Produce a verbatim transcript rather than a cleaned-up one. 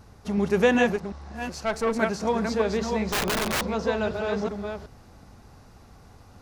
Je moet winnen. Straks ook met de troonswisseling. Gezellig.